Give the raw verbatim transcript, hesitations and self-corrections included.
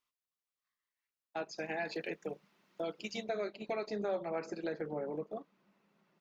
আচ্ছা, হ্যাঁ সেটাই তো। তো কি চিন্তা কর, কি করার চিন্তা ভাবনা ভার্সিটি লাইফের পরে বলো তো?